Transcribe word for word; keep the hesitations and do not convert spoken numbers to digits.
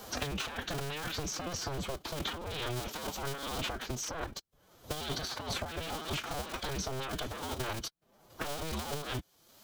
to inject American citizens with plutonium without their knowledge or consent. We will discuss radiological weapons and their development.